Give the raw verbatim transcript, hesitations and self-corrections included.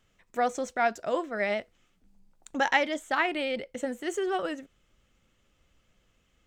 Brussels sprouts over it. But I decided, since this is what was